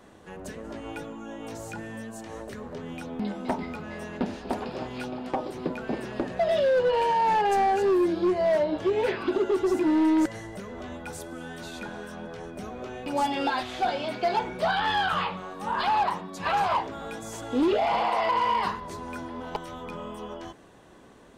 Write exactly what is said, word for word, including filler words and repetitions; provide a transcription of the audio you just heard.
One in my sight is gonna die! Ah! Ah! Yeah!